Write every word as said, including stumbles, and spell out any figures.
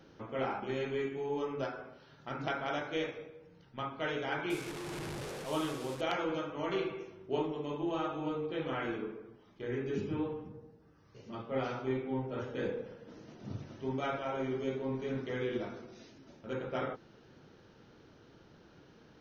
ಮಕ್ಕಳಾಗಲೇಬೇಕು ಅಂದ. ಅಂಥ ಕಾಲಕ್ಕೆ ಮಕ್ಕಳಿಗಾಗಿ ಅವನಿಗೆ ಒದ್ದಾಡುವುದನ್ನು ನೋಡಿ ಒಂದು ಮಗುವಾಗುವಂತೆ ಮಾಡಿದರು. ಕೇಳಿದ್ದೆಷ್ಟು? ಮಕ್ಕಳಾಗಬೇಕು ಅಂತಷ್ಟೇ, ತುಂಬಾ ಕಾಲ ಇರಬೇಕು ಅಂತೇನು ಕೇಳಿಲ್ಲ. ಅದಕ್ಕೆ ತರ್ಕ